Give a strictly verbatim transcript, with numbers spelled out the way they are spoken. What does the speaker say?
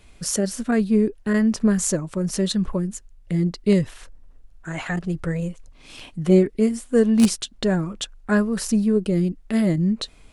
will satisfy you and myself on certain points, and if," I hardly breathed, "there is the least doubt, I will see you again, and